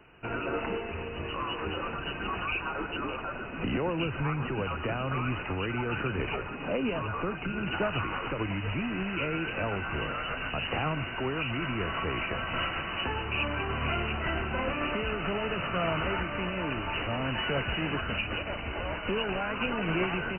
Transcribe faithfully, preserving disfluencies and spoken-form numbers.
You're listening to a Down East radio tradition. A M thirteen seventy, W G E A Ellsworth, a Town Square media station. Here's the latest from A B C News. I'm Chuck Stevenson. Still lagging in the A B C